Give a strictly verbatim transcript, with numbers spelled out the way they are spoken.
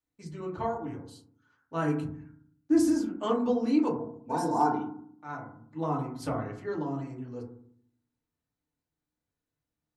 He's doing cartwheels. Like, this is unbelievable. Why Lonnie? I don't, Lonnie, sorry. If you're Lonnie and you're listening,